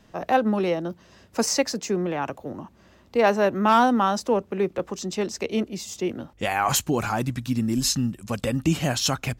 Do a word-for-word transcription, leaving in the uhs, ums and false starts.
og alt muligt andet for seksogtyve milliarder kroner. Det er altså et meget, meget stort beløb, der potentielt skal ind i systemet. Jeg har også spurgt Heidi Birgitte Nielsen, hvordan det her så kan